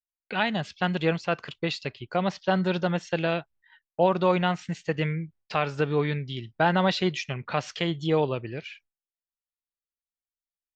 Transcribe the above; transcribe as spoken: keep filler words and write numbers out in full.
Aynen Splendor yarım saat kırk beş dakika ama Splendor'da mesela orada oynansın istediğim tarzda bir oyun değil. Ben ama şey düşünüyorum. Cascadia olabilir.